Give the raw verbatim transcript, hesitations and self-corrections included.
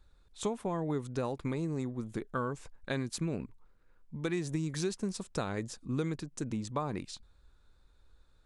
So far we've dealt mainly with the Earth and its moon, but is the existence of tides limited to these bodies?